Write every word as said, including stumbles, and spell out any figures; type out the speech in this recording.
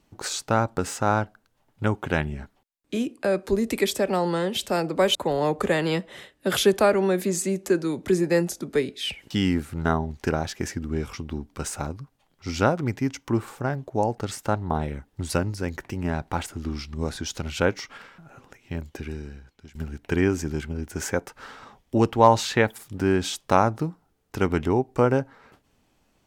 o que se está a passar na Ucrânia. E a política externa alemã está de baixo com a Ucrânia a rejeitar uma visita do presidente do país. Kiev não terá esquecido erros do passado, já admitidos por Frank-Walter Steinmeier, nos anos em que tinha a pasta dos negócios estrangeiros, ali entre dois mil e treze e dois mil e dezassete, o atual chefe de Estado trabalhou para